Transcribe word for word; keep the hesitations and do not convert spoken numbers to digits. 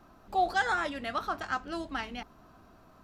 กูก็รออยู่เนี่ยว่าเขาจะอัพรูปไหมเนี่ย